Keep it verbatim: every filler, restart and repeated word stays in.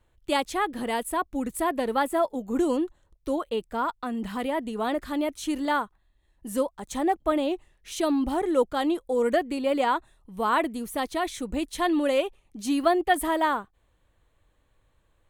त्याच्या घराचा पुढचा दरवाजा उघडून तो एका अंधाऱ्या दिवाणखान्यात शिरला, जो अचानकपणे शंभर लोकांनी ओरडत दिलेल्या वाढदिवसाच्या शुभेच्छांमुळे जिवंत झाला.